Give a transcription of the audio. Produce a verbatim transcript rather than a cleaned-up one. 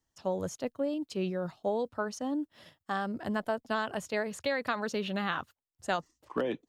holistically to your whole person, um, and that that's not a scary, scary conversation to have. So great.